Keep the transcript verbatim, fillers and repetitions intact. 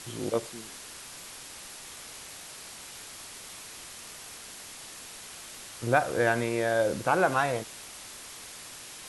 Lassen. لا يعني آه، بتعلق معايا يعني.